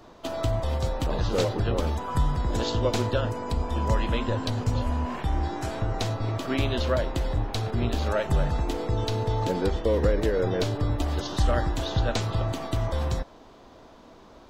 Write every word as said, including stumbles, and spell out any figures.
But this is what we're doing. And this is what we've done. We've already made that difference. Green is right. Green is the right way. And this vote right here, I mean, just to start, just a stepping stone.